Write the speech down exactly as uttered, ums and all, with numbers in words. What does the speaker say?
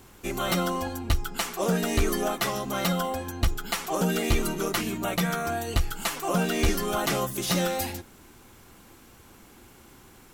My own, only you I call my own. Only you go be my girl. Only you I know for share.